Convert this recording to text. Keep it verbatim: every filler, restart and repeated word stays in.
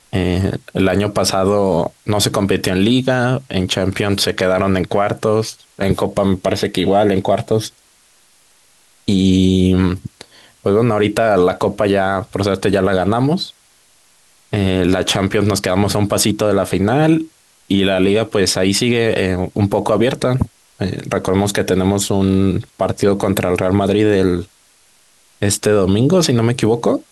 Eh, el año pasado no se compitió en liga, en Champions se quedaron en cuartos, en Copa me parece que igual en cuartos. Y pues bueno, ahorita la Copa ya, por suerte, ya la ganamos. Eh, la Champions nos quedamos a un pasito de la final y la liga pues ahí sigue eh, un poco abierta. Eh, recordemos que tenemos un partido contra el Real Madrid el, este domingo, si no me equivoco.